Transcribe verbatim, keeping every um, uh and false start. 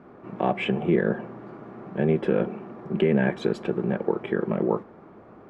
option here. I need to gain access to the network here at my work.